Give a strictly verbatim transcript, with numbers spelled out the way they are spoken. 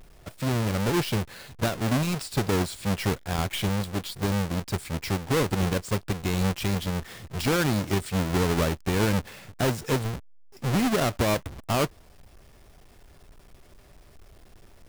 a feeling and emotion that leads to those future actions, which then lead to future growth. I mean, that's like the game-changing journey, if you will, right there. And as, as we wrap up our